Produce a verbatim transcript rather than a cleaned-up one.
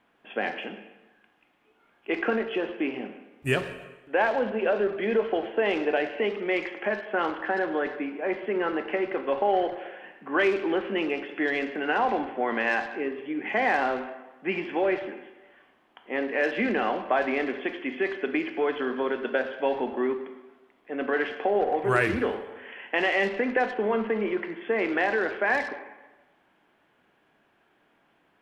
satisfaction. It couldn't just be him. Yep. That was the other beautiful thing that I think makes Pet Sounds kind of like the icing on the cake of the whole great listening experience in an album format, is you have these voices. And as you know, by the end of sixty-six, the Beach Boys were voted the best vocal group in the British poll over right. the Beatles. And I think that's the one thing that you can say, matter of fact,